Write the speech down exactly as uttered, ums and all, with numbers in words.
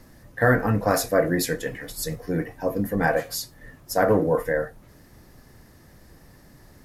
Current unclassified research interests include health informatics, cyber warfare,